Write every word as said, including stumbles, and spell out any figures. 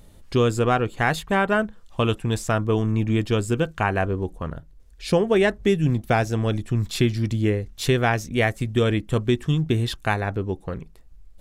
جاذبه رو کشف کردن، حالا تونستن به اون نیروی جاذبه غلبه بکنن. شما باید بدونید وضع مالیتون چه جوریه، چه وضعیتی دارید تا بتونید بهش غلبه بکنید.